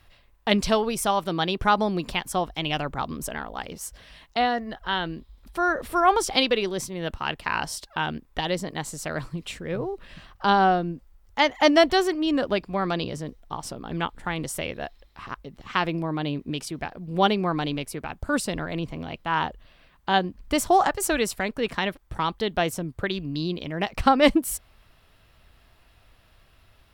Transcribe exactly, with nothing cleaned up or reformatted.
until we solve the money problem, we can't solve any other problems in our lives. And um, for for almost anybody listening to the podcast, um, that isn't necessarily true. Um, and, and that doesn't mean that like more money isn't awesome. I'm not trying to say that ha- having more money makes you bad, wanting more money makes you a bad person or anything like that. Um, this whole episode is frankly kind of prompted by some pretty mean internet comments.